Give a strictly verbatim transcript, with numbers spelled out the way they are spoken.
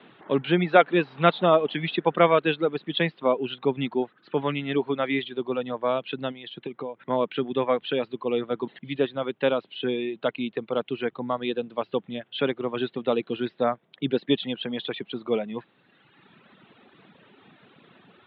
Olbrzymi zakres, znaczna oczywiście poprawa też dla bezpieczeństwa użytkowników, spowolnienie ruchu na wjeździe do Goleniowa, przed nami jeszcze tylko mała przebudowa przejazdu kolejowego. Widać nawet teraz przy takiej temperaturze, jaką mamy jeden do dwóch stopnie, szereg rowerzystów dalej korzysta i bezpiecznie przemieszcza się przez Goleniów.